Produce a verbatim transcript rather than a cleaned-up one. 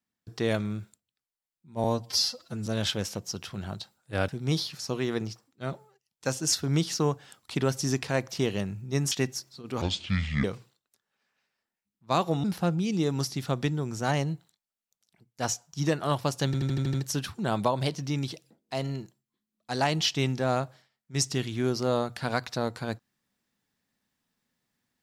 mit dem Mord an seiner Schwester zu tun hat. Ja. Für mich, sorry, wenn ich, ja, das ist für mich so, okay, du hast diese Charakterin. Nins steht so, du hast die hier. Warum in Familie muss die Verbindung sein, dass die dann auch noch was damit zu tun haben? Warum hätte die nicht ein alleinstehender, mysteriöser Charakter, Charakter